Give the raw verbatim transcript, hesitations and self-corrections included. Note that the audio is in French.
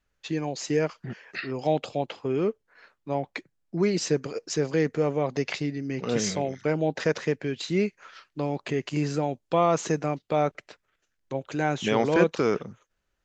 financière euh, rentre entre eux. Donc, oui, c'est br- c'est vrai, il peut y avoir des crédits, mais qui sont Ouais, vraiment très, très petits, donc euh, qui n'ont pas assez d'impact donc l'un mais sur en fait, l'autre. euh,